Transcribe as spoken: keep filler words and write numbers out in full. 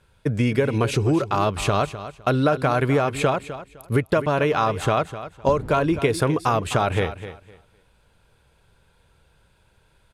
دیگر مشہور آبشار اللہ کاروی آبشار، وٹّاپارائی آبشار اور کالی کیسم آبشار ہیں۔